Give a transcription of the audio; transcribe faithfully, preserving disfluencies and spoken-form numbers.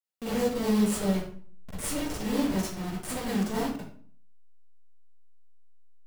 Liebe Grüße. Zieht Liebeswort.